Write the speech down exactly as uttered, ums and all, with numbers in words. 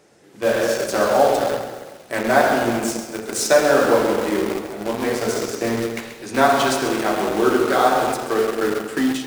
this. It's our altar. And that means that the center of what we do and what makes us distinct is not just that we have the Word of God that's pre- pre- preached